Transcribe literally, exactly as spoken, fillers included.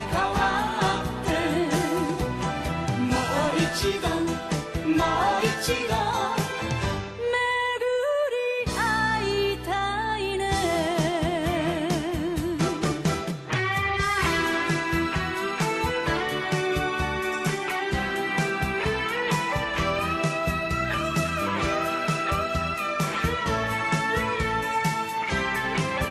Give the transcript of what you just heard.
変わってもう一度もう一度巡り会いたいね。